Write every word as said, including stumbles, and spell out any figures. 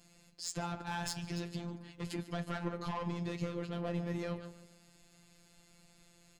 Stop asking, cause if you, if, if my friend were to call me and be like, hey, where's my wedding video?